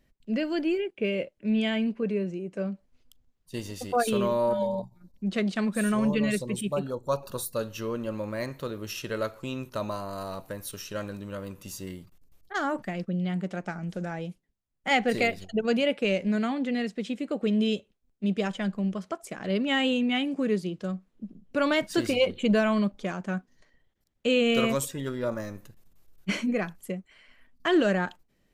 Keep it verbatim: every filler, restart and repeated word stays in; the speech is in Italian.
Devo dire che mi ha incuriosito. Sì, sì, sì, Poi, sono, mhmm, cioè diciamo che non ho un sono, genere se non specifico. sbaglio, quattro stagioni al momento, deve uscire la quinta, ma penso uscirà nel duemilaventisei. Ah, okay, quindi neanche tra tanto dai. Eh, Sì, perché cioè sì. devo dire che non ho un genere specifico, quindi mi piace anche un po' spaziare. Mi hai mi hai incuriosito. Prometto Sì, sì, che sì. ci darò un'occhiata. Te lo E consiglio vivamente. grazie. Allora